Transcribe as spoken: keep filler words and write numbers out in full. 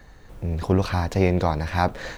คุณลูกค้าใจเย็นก่อนนะครับ